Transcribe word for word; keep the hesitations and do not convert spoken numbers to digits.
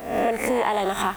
มันคืออะไรนะคะ